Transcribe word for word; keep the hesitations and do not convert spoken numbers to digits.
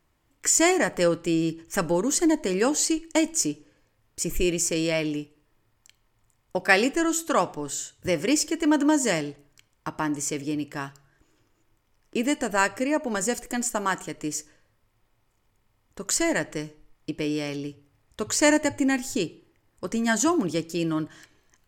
«Ξέρατε ότι θα μπορούσε να τελειώσει έτσι», ψιθύρισε η Έλλη. «Ο καλύτερος τρόπος δεν βρίσκεται, μαντμαζέλ», απάντησε ευγενικά. Είδε τα δάκρυα που μαζεύτηκαν στα μάτια της. «Το ξέρατε», είπε η Έλλη. «Το ξέρατε από την αρχή, ότι νοιαζόμουν για εκείνον,